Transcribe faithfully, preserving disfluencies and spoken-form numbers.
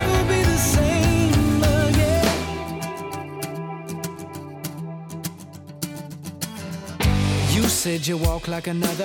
Said you walk like another